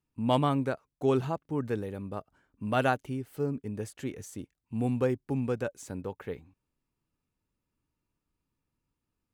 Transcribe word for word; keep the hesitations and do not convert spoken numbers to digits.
ꯃꯃꯥꯡꯗ ꯀꯣꯜꯍꯥꯄꯨꯔꯗ ꯂꯩꯔꯝꯕ Marathi film industry ꯑꯁꯤ ꯃꯨꯝꯕꯥꯏ ꯄꯨꯝꯕꯗ ꯁꯟꯗꯣꯛꯈ꯭ꯔꯦ꯫